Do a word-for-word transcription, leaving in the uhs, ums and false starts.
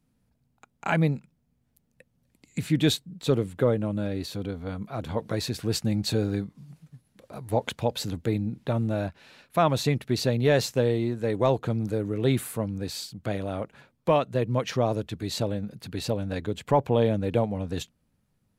I mean, if you're just sort of going on a sort of um, ad hoc basis, listening to the vox pops that have been done there, farmers seem to be saying, yes, they, they welcome the relief from this bailout, but they'd much rather to be selling to be selling their goods properly, and they don't want this